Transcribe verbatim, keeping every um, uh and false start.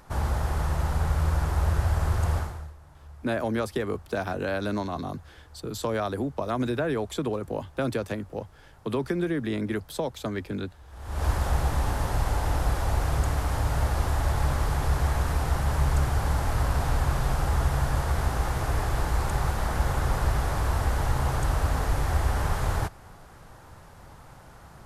Nej, om jag skrev upp det här eller någon annan så sa jag allihopa, ja men det där är jag också dålig på. Det har inte jag tänkt på. Och då kunde det ju bli en gruppsak som vi kunde...